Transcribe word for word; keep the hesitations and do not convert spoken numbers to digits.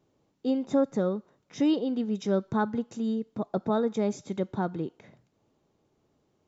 in total three individual publicly apologised to the public